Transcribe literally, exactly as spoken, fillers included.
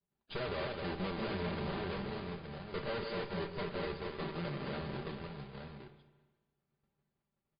Java is not only a language, but also a civilized programming language.